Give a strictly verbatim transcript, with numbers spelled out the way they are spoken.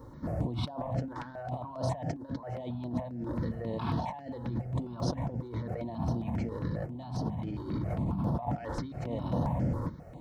ويتشارك مع رؤساء البدرجايين فهم الحالة اللي قدوا يصلحوا بها بينات ذيك الناس اللي وقعت ذيك